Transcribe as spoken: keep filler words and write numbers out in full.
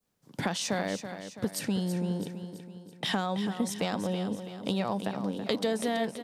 pressure, pressure between, between him, his family, and your own family. It doesn't